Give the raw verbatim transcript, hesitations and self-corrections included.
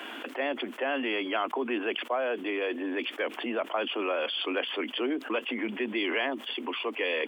Tant, tout le temps, il y a encore des experts, des, des expertises à faire sur la, sur la structure, sur la sécurité des gens. C'est pour ça que